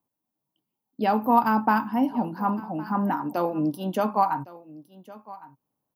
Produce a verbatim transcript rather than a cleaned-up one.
有個亞伯喺紅磡紅磡南道唔見咗個銀